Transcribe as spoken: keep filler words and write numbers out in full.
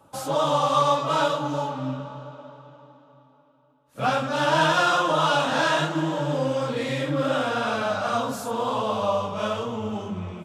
أصابهم فما وهنوا لما أصابهم